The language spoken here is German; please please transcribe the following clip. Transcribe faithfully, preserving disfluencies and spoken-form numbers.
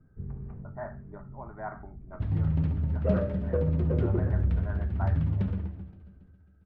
Das Heft wird ohne Werbung finanziert. Wir sprechen jetzt über Leistungen.